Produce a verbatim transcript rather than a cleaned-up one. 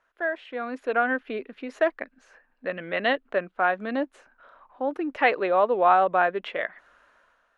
First, she only stood on her feet a few seconds, then a minute, then five minutes, holding tightly all the while by the chair.